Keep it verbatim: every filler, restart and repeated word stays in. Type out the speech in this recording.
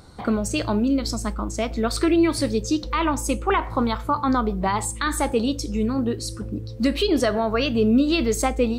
a commencé en mille neuf cent cinquante-sept lorsque l'Union soviétique a lancé pour la première fois en orbite basse un satellite du nom de Sputnik. Depuis, nous avons envoyé des milliers de satellites